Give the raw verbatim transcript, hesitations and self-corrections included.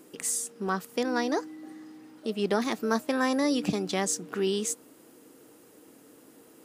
muffin liner. If you don't have muffin liner, you can just grease